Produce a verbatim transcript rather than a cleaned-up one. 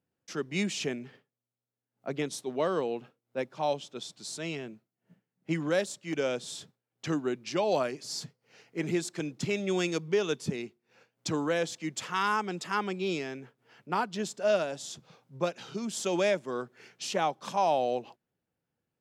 retribution against the world that caused us to sin. He rescued us to rejoice in His continuing ability to rescue time and time again, not just us, but whosoever shall call